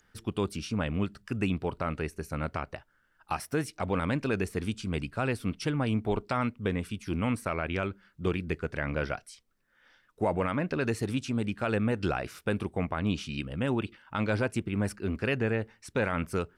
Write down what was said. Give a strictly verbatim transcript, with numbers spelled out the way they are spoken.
cu toții și mai mult cât de importantă este sănătatea. Astăzi, abonamentele de servicii medicale sunt cel mai important beneficiu non-salarial dorit de către angajați. Cu abonamentele de servicii medicale MedLife pentru companii și I M M-uri, angajații primesc încredere, speranță